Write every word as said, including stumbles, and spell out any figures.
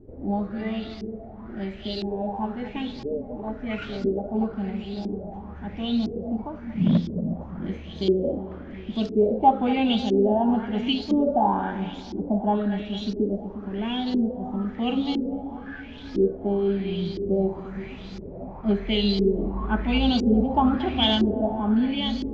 Mostly, este, la alcaldesa, gracias al apoyo que nos dio a todos nuestros hijos, este, porque este apoyo nos ayudará a nuestros hijos a, a comprarle nuestros útiles escolares, nuestros uniformes, este, y pues, este, el apoyo nos significa mucho para nuestra familia.